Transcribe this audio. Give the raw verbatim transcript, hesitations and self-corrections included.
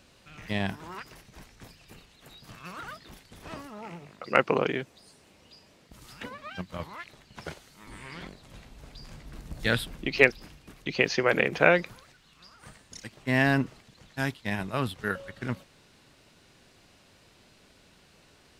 Yeah. I'm right below you. Jump up. Okay. Yes. You can't. You can't see my name tag. I can. I can. That was weird. I couldn't.